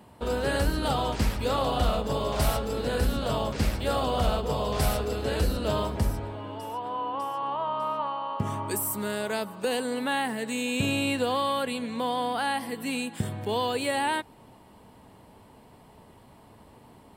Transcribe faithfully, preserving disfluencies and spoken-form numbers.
بسم رب المهدی داریم ما عهدی پای